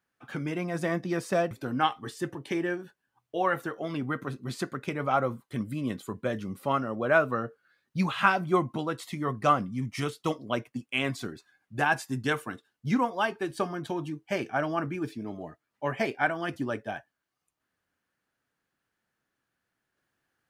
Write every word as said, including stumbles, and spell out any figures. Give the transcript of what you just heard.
committing, as Anthea said, if they're not reciprocative, or if they're only reciprocative out of convenience for bedroom fun or whatever, you have your bullets to your gun. You just don't like the answers. That's the difference. You don't like that someone told you, hey, I don't want to be with you no more. Or, hey, I don't like you like that.